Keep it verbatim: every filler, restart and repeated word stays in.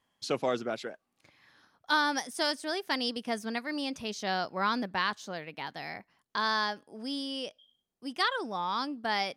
so far as a Bachelorette? Um, so it's really funny because whenever me and Tayshia were on The Bachelor together, uh, we we got along, but